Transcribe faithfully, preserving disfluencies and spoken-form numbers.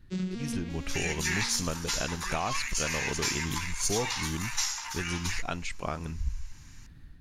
Dieselmotoren musste man mit einem Gasbrenner oder ähnlichem vorglühen, wenn sie nicht ansprangen.